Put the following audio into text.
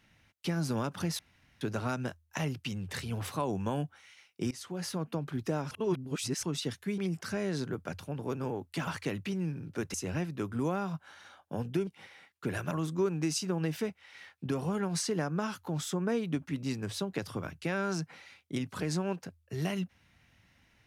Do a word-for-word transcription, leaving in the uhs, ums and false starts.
Quinze ans après ce drame, Alpine triomphera au Mans et soixante ans plus tard, au circuit deux mille treize, le patron de Renault, Marc Alpine, peut ses rêves de gloire en deux mille que la Marlosgone décide en effet de relancer la marque en sommeil depuis dix-neuf cent quatre-vingt-quinze. Il présente l'Alpine